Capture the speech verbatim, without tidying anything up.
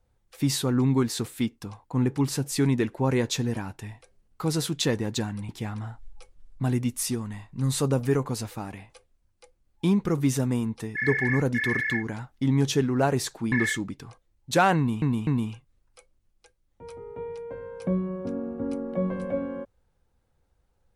Fisso a lungo il soffitto, con le pulsazioni del cuore accelerate. Cosa succede a Gianni? Chiama. Maledizione, non so davvero cosa fare. Improvvisamente, dopo un'ora di tortura, il mio cellulare squillo subito. Gianni! Gianni.